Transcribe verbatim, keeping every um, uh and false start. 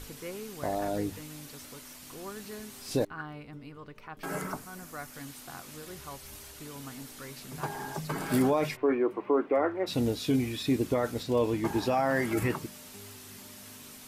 Today, where Five, everything just looks gorgeous, six. I am able to capture a ton of reference that really helps fuel my inspiration back in the studio. You watch for your preferred darkness, and as soon as you see the darkness level you desire, you hit the